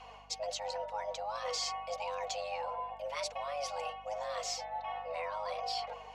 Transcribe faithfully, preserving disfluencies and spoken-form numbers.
Spencer is important to us. As they are to you. Invest wisely with us. Merrill Lynch.